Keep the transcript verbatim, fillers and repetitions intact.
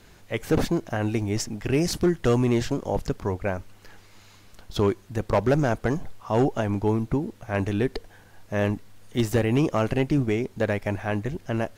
Exception handling is graceful termination of the program. So the problem happened, how I am going to handle it, and is there any alternative way that I can handle, and